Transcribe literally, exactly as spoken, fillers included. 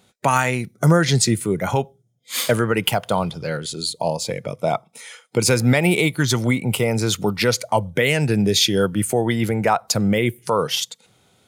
buy emergency food. I hope everybody kept on to theirs is all I'll say about that. But it says many acres of wheat in Kansas were just abandoned this year before we even got to May first.